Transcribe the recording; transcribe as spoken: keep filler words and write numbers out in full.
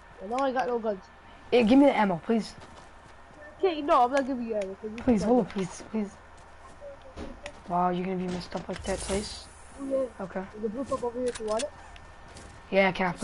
No, I got no guns. Hey, give me the ammo, please. Okay, no, I'm not giving you ammo. Please, hold on, please, please. Wow, you're gonna be messed up like that, Chase? Yeah. Okay. There's a blue pop over here if you want it. Yeah, can I